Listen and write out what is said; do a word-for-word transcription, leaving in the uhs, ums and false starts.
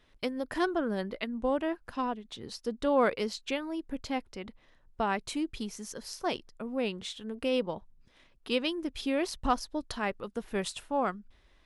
In the Cumberland and Border cottages, the door is generally protected by two pieces of slate arranged in a gable, giving the purest possible type of the first form.